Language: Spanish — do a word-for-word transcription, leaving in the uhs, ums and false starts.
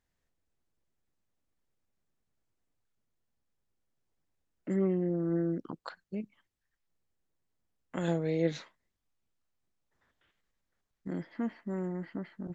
Mm, ok. A ver.